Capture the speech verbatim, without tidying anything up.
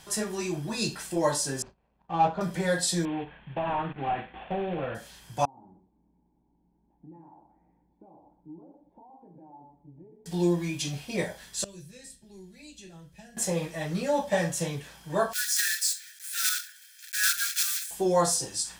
relatively weak forces uh, compared to bonds like polar bonds. Now, so let's talk about this blue region here. So this blue region on pentane and neopentane represents forces.